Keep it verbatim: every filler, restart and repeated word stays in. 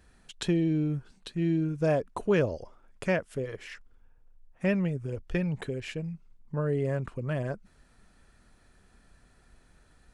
to, to that quill, Catfish. Hand me the pincushion, Marie Antoinette.